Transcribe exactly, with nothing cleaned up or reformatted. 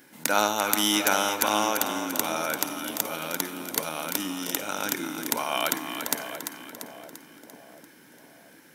ダビダワリワリワルワリアルワル